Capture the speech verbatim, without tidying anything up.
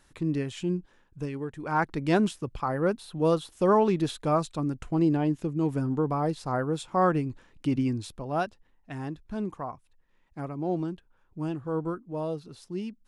condition they were to act against the pirates was thoroughly discussed on the twenty-ninth of November by Cyrus Harding, Gideon Spilett, and Pencroft. At a moment when Herbert was asleep,